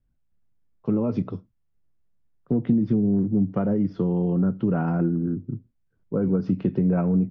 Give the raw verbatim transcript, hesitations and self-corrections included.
con lo básico. Como quien dice un, un paraíso natural o algo así que tenga